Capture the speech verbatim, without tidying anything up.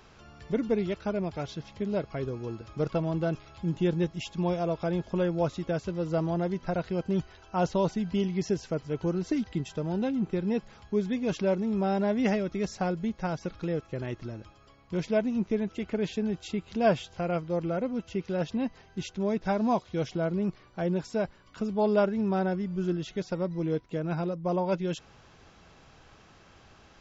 Bir-biriga qarama-qarshi fikrlar paydo bo'ldi. Bir tomondan internet ijtimoiy aloqaning qulay vositasi va zamonaviy taraqqiyotning asosiy belgisi sifatida ko'rilsa, ikkinchi tomondan internet o'zbek yoshlarining ma'naviy hayotiga salbiy ta'sir qilayotgani aytiladi. Yoshlarning internetga kirishini cheklash tarafdorlari bu cheklashni ijtimoiy tarmoq yoshlarning, ayniqsa qiz bolalarning ma'naviy buzilishiga sabab bo'layotgani hali balog'at yosh